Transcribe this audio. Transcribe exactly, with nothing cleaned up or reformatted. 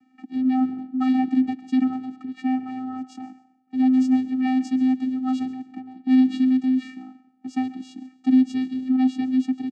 Например, понятие редактирования включая моего «Я не является диетой его же редками» и чего-то еще. Записи. Третье июля семьдесят три.